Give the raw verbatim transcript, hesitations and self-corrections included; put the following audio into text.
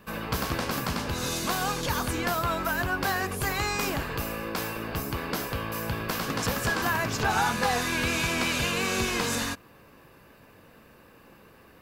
Strawberries.